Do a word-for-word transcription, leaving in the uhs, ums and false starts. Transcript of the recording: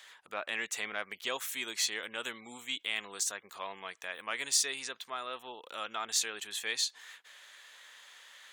about entertainment. I have Miguel Felix here, another movie analyst, I can call him like that. Am I going to say he's up to my level? Uh, not necessarily to his face.